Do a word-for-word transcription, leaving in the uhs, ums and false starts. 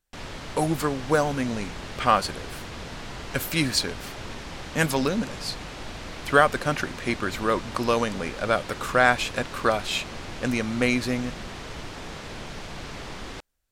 overwhelmingly positive, effusive, and voluminous. Throughout the country, papers wrote glowingly about the crash at Crush and the amazing